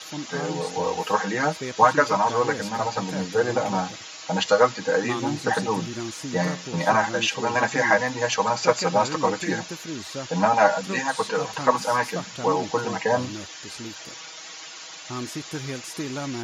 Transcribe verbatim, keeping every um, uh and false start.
وتروح ليها وهكذا. انا عاوز اقول لك ان انا مثلا بالنسبه لي لا انا انا اشتغلت تقريبا في حدود يعني انا الشغلانه اللي انا فيها حاليا دي هي الشغلانه السادسه اللي انا استقريت فيها، ان انا قبليها كنت رحت خمس اماكن وكل مكان